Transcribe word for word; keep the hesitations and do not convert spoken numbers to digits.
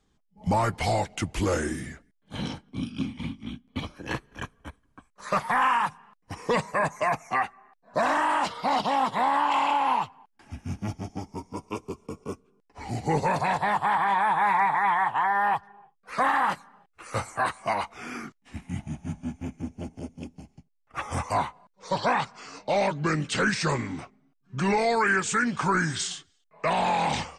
My part to play. Ha ha! Ha ha ha ha! Ha ha ha ha! Augmentation! Glorious increase! Ah!